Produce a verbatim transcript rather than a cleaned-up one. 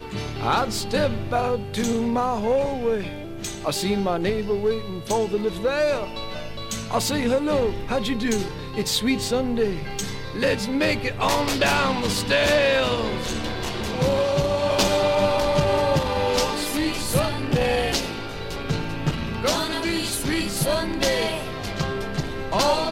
I'd step out to my hallway. I seen my neighbor waiting for the lift there. I'll say hello, how'd you do? It's Sweet Sunday. Let's make it on down the stairs. Oh, sweet Sunday. Gonna be sweet Sunday. All